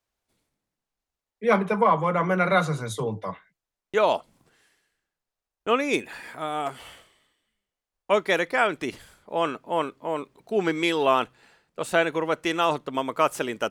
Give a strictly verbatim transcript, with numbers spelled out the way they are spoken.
Ihan miten vaan, voidaan mennä Räsäsen suuntaan. Joo. No niin, äh, oikeudenkäynti on, on, on kuumimmillaan. Tuossa ennen kuin ruvettiin nauhoittamaan, mä katselin tätä